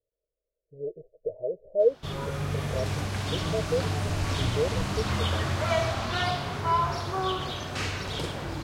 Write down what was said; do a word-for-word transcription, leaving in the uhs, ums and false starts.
Hier ist der Haushalt.